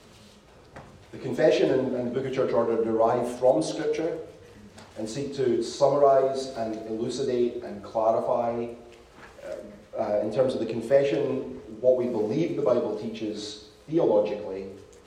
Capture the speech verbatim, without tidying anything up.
The Confession and, and the Book of Church Order derive from Scripture and seek to summarize and elucidate and clarify, uh, uh, in terms of the Confession, what we believe the Bible teaches theologically,